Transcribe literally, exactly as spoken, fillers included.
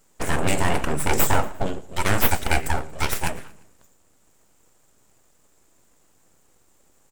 También hay confieso un gran secreto de fe.